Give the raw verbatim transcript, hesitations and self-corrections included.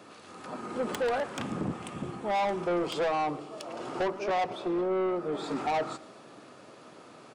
report? Well, there's um, pork chops here, there's some hot